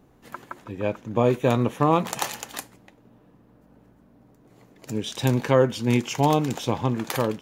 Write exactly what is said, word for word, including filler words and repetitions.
They got the bike on the front. There's ten cards in each one. It's one hundred cards